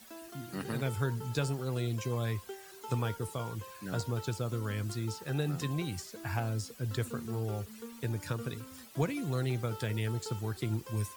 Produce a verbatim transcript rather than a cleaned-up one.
mm-hmm. and I've heard doesn't really enjoy the microphone no. as much as other Ramseys. And then no. Denise has a different role in the company. What are you learning about dynamics of working with